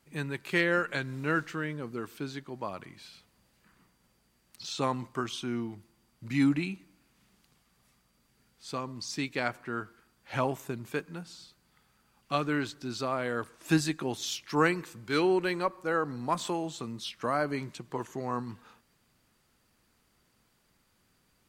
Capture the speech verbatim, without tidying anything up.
in the care and nurturing of their physical bodies. Some pursue beauty. Some seek after health and fitness. Others desire physical strength, building up their muscles and striving to perform